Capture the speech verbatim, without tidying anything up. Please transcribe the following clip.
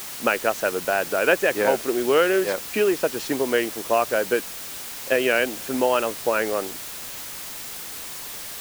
make us have a bad day. That's how yeah. confident we were. And it was yeah. purely such a simple meeting from Clarko. But, uh, you know, and for mine, I was playing on